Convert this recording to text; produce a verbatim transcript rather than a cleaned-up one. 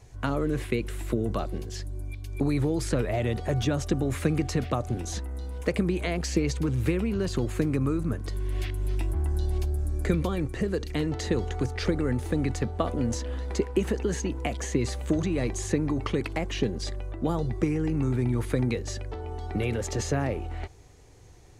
are in effect four buttons. We've also added adjustable fingertip buttons that can be accessed with very little finger movement. Combine pivot and tilt with trigger and fingertip buttons to effortlessly access forty-eight single-click actions while barely moving your fingers. Needless to say,